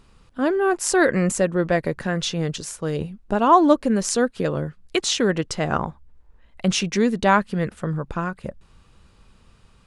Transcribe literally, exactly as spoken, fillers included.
"I'm not certain," said Rebecca conscientiously, "but I'll look in the circular. It's sure to tell." And she drew the document from her pocket.